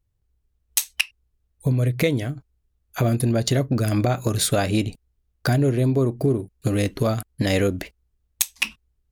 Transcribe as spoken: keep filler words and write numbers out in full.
Omuri Kenya abantu nibakira kugamba Oruswahili kandi orurembo orukuru nirwetwa Nairobi.